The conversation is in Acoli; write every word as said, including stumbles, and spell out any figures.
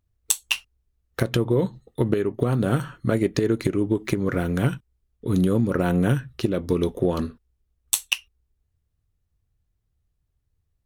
Katogo obedo gwana ma gitedo kirubo ki muranga onyo muranga ki labolo kwon.